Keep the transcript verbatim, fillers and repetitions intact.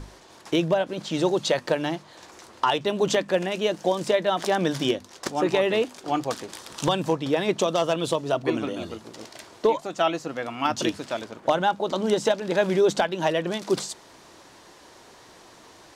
एक बार अपनी चीज़ों को चेक करना है, आइटम को चेक करना है कि कौन सी आइटम आपके यहाँ मिलती है। सर क्या रेट है? वन फोर्टी वन फोर्टी यानी कि चौदह हज़ार में सौ पीस आपको मिल रहे हैं। तो एक सौ चालीस रुपये का, मात्र एक सौ चालीस रुपये। और मैं आपको बता दूँ, जैसे आपने देखा वीडियो स्टार्टिंग हाईलाइट में, कुछ